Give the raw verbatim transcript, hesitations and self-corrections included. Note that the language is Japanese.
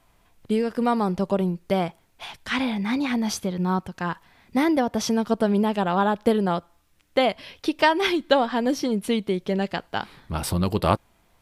留学ママのところに行って、え、彼ら何話してるのとか、なんで私のこと見ながら笑ってるのって聞かないと話についていけなかった。まあそんなことあ